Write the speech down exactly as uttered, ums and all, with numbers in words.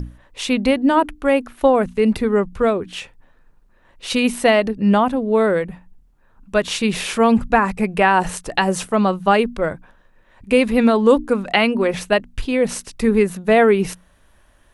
She did not break forth into reproach. She said not a word, but she shrunk back aghast as from a viper, gave him a look of anguish that pierced to his very soul.